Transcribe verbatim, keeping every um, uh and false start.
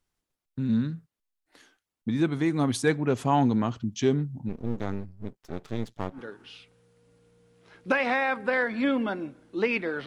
Mhm. Mit dieser Bewegung habe ich sehr gute Erfahrungen gemacht im Gym und im Umgang mit äh, Trainingspartners. They have their human leaders